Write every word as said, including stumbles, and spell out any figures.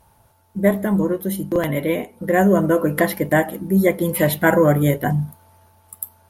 Bertan burutu zituen ere gradu ondoko ikasketak bi jakintza esparru horietan.